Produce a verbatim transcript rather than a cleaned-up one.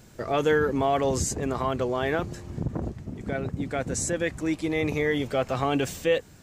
For other models in the Honda lineup, you've got you've got the Civic leaking in here. You've got the Honda Fit